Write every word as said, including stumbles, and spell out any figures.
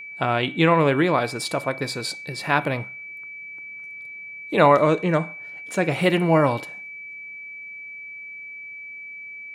Uh, you don't really realize that stuff like this is, is happening. You know, or, or, you know, it's like a hidden world.